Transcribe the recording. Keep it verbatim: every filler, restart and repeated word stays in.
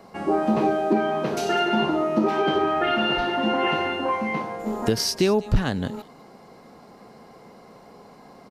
The steel pan